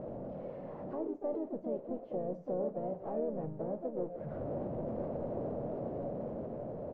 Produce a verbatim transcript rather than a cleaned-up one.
I decided to take pictures so that I remember the look.